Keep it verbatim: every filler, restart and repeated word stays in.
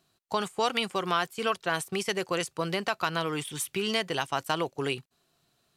conform informațiilor transmise de corespondenta canalului Suspilne de la fața locului.